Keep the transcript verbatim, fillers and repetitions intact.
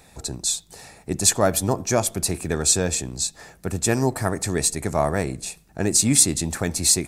importance. It describes not just particular assertions, but a general characteristic of our age, and its usage in twenty sixteen